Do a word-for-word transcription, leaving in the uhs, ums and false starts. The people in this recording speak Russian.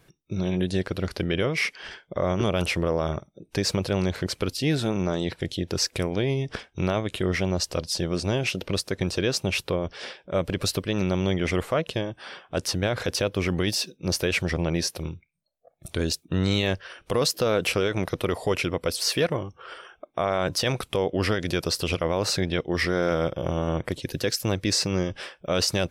людей, которых ты берешь, ну, раньше брала, ты смотрел на их экспертизу, на их какие-то скиллы, навыки уже на старте. И вы знаешь, это просто так интересно, что при поступлении на многие журфаки от тебя хотят уже быть настоящим журналистом. То есть не просто человеком, который хочет попасть в сферу, а тем, кто уже где-то стажировался, где уже э, какие-то тексты написаны, э, снят